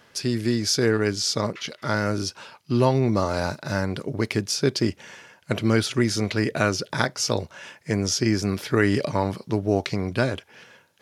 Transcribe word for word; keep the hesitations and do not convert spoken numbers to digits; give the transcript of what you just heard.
T V series such as Longmire and Wicked City, and most recently as Axel in season three of The Walking Dead.